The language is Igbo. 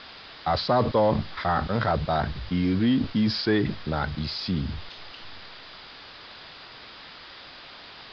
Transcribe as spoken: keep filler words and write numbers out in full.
asatọ ha nhata iri ise na isii.